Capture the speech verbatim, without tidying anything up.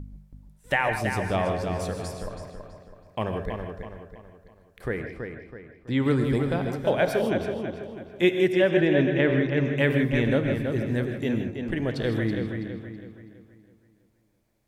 thousands of dollars on the surface of the product on a repair. Crazy. Do you really think that? Oh, absolutely. It, it's evident in every in every B M W, in, in, in pretty much every